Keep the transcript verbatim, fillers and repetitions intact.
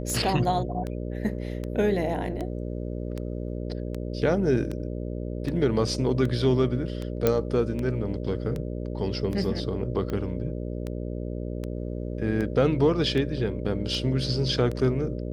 skandallar. Öyle yani. Yani bilmiyorum, aslında o da güzel olabilir. Ben hatta dinlerim de mutlaka konuşmamızdan sonra bakarım bir. Ee, ben bu arada şey diyeceğim. Ben Müslüm Gürses'in şarkılarını